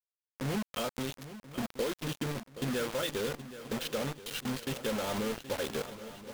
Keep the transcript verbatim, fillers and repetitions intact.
mundartlich gebräuchlichem in der Weide entstand schließlich der Name Weide.